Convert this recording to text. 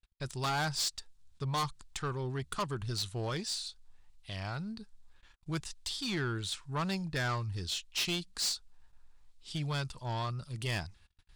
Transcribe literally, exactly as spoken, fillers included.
At last the Mock Turtle recovered his voice, and, with tears running down his cheeks, he went on again.